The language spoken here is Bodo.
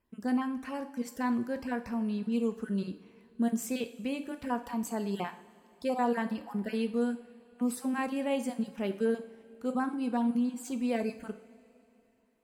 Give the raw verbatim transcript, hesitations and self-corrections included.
गोनांथार खृष्टान गोथार थावनि मिरुफोरनि मोनसे बे गोथार थानसालिया केरालानि अनगायैबो नसुङारि रायजोनिफ्रायबो गोबां बिबांनि सिबियारिफोर